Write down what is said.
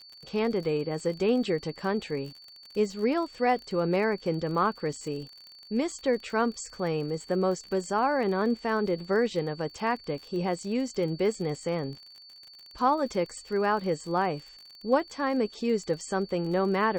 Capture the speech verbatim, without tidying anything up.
candidate as a danger to country, is real threat to American democracy. Mister Trump's claim is the most bizarre and unfounded version of a tactic he has used in business and politics throughout his life. What time accused of something no matter